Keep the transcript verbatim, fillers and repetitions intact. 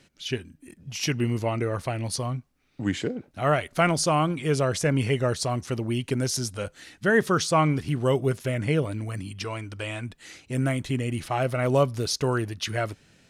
Should should we move on to our final song? We should. All right. Final song is our Sammy Hagar song for the week. And this is the very first song that he wrote with Van Halen when he joined the band in nineteen eighty-five. And I love the story that you have